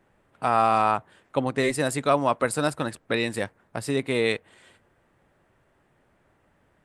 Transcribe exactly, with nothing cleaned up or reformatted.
a, como te dicen, así como a personas con experiencia. Así de que